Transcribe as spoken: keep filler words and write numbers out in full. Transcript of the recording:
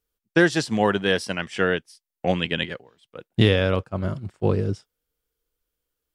there's just more to this, and I'm sure it's only going to get worse. But yeah, it'll come out in four years.